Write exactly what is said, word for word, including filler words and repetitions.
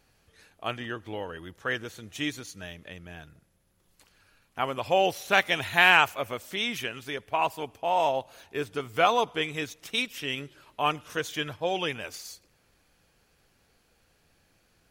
unto your glory. We pray this in Jesus' name, amen. Now, in the whole second half of Ephesians, the Apostle Paul is developing his teaching on Christian holiness.